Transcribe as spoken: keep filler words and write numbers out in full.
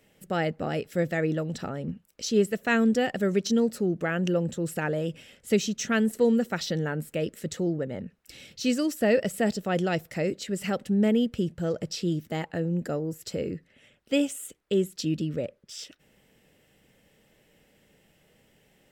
inspired by for a very long time. She is the founder of original tall brand Long Tall Sally, so she transformed the fashion landscape for tall women. She's also a certified life coach who has helped many people achieve their own goals too. This is Judy Rich.